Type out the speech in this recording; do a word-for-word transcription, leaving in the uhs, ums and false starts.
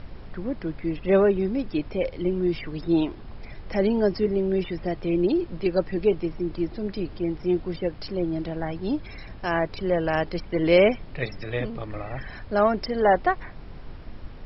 to to rewa yumi jite lingwi shuyin. Taringa zu lingwi shusateni, diga pyoge desinki sumti kenzin kushak tile nyandalayin, tile la tashdele. Tashdele pamla. Laon tila ta.